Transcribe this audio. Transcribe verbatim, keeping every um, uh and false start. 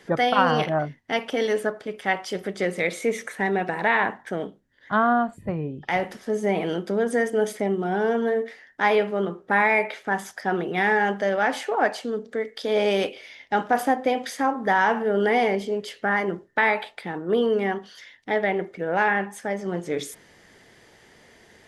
Já Tem para. aqueles aplicativos de exercício que sai mais barato. Ah, sei. Aí eu tô fazendo duas vezes na semana, aí eu vou no parque, faço caminhada. Eu acho ótimo, porque é um passatempo saudável, né? A gente vai no parque, caminha, aí vai no Pilates, faz um exercício.